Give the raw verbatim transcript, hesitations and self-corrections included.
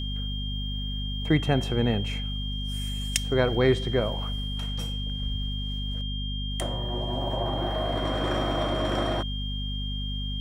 three tenths of an inch. So we got ways to go.